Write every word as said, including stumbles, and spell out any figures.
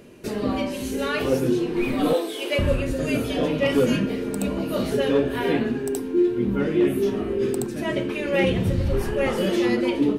It's nice. You then got your squeeze dressing. You've got some um, turnip puree and some little squares of turnip.